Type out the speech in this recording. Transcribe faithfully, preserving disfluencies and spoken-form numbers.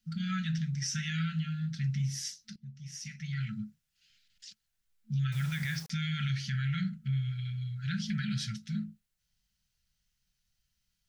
años, treinta y seis años, treinta y siete y algo. Y me acuerdo que esto, los gemelos, uh, eran gemelos, ¿cierto?